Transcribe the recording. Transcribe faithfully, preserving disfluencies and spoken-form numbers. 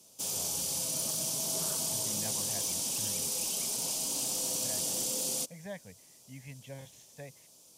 You never had the experience. Exactly. Exactly. You can just say,